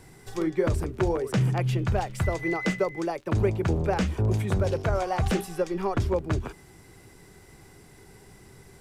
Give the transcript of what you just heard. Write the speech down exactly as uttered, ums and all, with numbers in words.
For you girls and boys, action packed, starving out is double act, unbreakable back, confused by the parallax, M Cs having heart trouble.